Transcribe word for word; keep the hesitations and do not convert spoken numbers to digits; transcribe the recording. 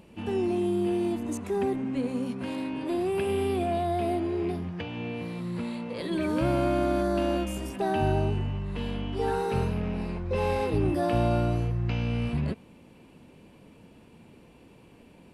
Believe this could be the end. It looks as though you're letting go.